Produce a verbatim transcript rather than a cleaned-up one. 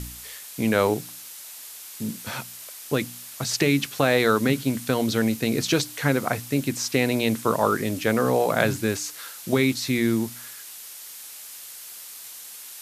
you know, like a stage play or making films or anything. It's just kind of, I think it's standing in for art in general as this way to